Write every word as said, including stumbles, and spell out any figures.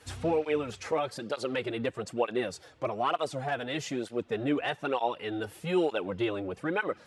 four-wheelers, trucks, it doesn't make any difference what it is. But a lot of us are having issues with the new ethanol in the fuel that we're dealing with. Remember,